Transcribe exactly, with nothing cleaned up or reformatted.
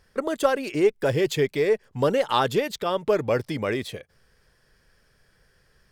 કર્મચારી એક કહે છે કે, મને આજે જ કામ પર બઢતી મળી છે.